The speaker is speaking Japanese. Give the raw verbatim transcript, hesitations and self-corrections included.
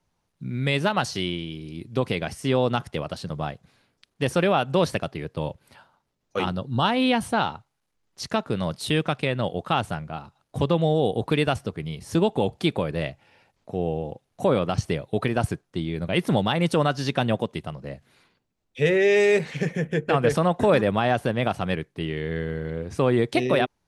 目覚まし時計が必要なくて、私の場合。で、それはどうしたかというと、はい、あの毎朝、近くの中華系のお母さんが子供を送り出すときに、すごく大きい声で、こう、声を出して送り出すっていうのが、いつも毎日同じ時間に起こっていたので、へー。なので、その声で毎朝目が覚めるっていう、そういう、結構やっ